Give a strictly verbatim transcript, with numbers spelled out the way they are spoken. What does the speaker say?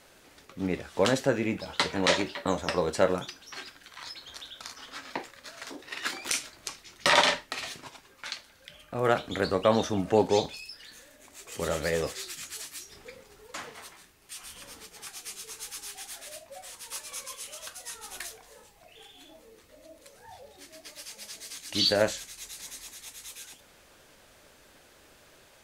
Mira, con esta tirita que tengo aquí, vamos a aprovecharla. Ahora retocamos un poco por alrededor. Quitas